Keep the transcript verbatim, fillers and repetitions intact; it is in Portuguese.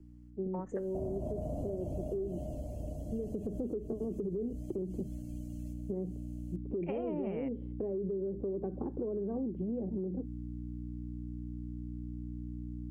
Nossa, é muito. É, nessa situação que eles estavam perdendo tempo, né? Porque é. duas horas pra ir, duas horas pra voltar, quatro horas ao dia, é muita